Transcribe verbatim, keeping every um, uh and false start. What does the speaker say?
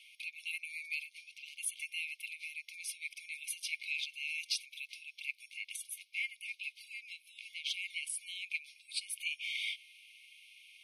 Prema najnovijim merama od dvadeset devet ili vjerujte mi subjektivni osjećaj kaže da je već temperatura preko trideset stepeni, dakle ko ima volje, želje, snage, mogućnosti